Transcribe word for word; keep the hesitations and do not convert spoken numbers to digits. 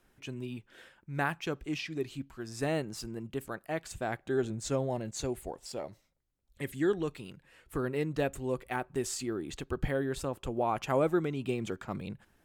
and the matchup issue that he presents, and then different X factors and so on and so forth. So if you're looking for an in-depth look at this series to prepare yourself to watch however many games are coming,